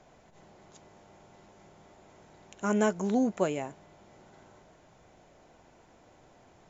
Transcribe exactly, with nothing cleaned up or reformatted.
она глупая